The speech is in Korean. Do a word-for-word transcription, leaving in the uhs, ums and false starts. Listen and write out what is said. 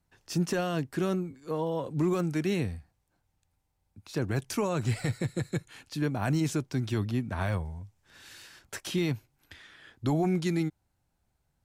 진짜 그런 어, 물건들이 진짜 레트로하게 집에 많이 있었던 기억이 나요. 특히 녹음 기능